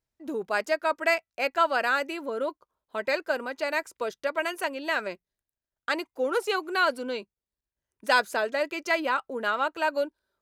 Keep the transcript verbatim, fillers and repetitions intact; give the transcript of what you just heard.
धुवपाचे कपडे एका वराआदीं व्हरूंक हॉटेल कर्मचाऱ्यांक स्पश्टपणान सांगिल्लें हांवें, आनी कोणूच येवंक ना अजूनय. जापसालदारकेच्या ह्या उणावाक लागून